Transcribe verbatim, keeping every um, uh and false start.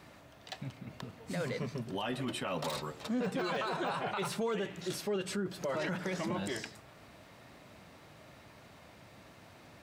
Noted. Lie to a child, Barbara. Do it. It's for the it's for the troops, Barbara. Like Christmas. Come up here.